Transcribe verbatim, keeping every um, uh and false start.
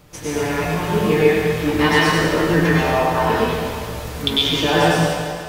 Here, you ask her for her job, right? And she does.